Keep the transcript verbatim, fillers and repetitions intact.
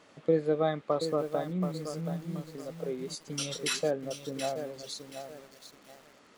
Мы призываем посла Тамим незамедлительно провести неофициальное пленарное заседание.